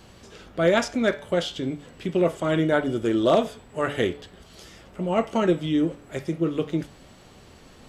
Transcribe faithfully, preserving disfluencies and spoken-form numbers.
By asking that question, people are finding out either they love or hate. From our point of view, I think we're looking